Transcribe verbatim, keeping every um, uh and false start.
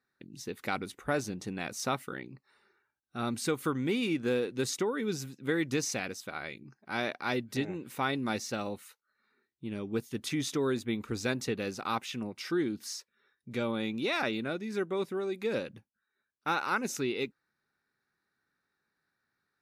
if God was present in that suffering. Um, so for me, the, the story was very dissatisfying. I, I didn't mm. find myself, you know, with the two stories being presented as optional truths going, yeah, you know, these are both really good. Uh, honestly, it